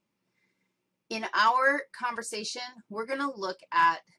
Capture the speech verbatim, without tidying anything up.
In our conversation, we're going to look at